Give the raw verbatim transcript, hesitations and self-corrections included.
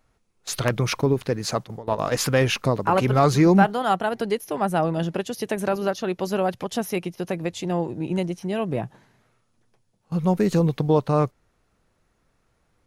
strednú školu, vtedy sa to volala es vé ška, alebo ale gymnázium. Pr- pardon, ale práve to detstvo ma zaujíma, že prečo ste tak zrazu začali pozorovať počasie, keď to tak väčšinou iné deti nerobia? No viete, ono to bolo tak,